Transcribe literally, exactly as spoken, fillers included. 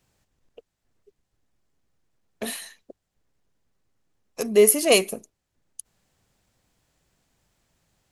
Desse jeito.